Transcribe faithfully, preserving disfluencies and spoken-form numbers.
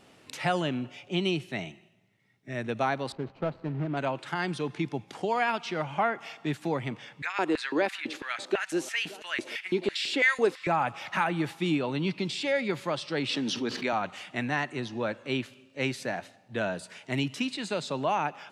tell him anything. Uh, the Bible says, trust in him at all times, O people. Pour out your heart before him. God is a refuge for us. God's a safe place. And you can share with God how you feel. And you can share your frustrations with God. And that is what Asaph does. And he teaches us a lot